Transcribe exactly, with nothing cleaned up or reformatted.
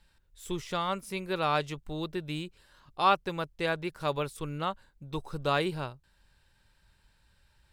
सुशांत सिंह राजपूत दी आत्महत्या दी खबर सुनना दुखदाई हा।